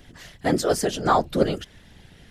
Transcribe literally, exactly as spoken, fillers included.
Antes, ou seja, na altura em que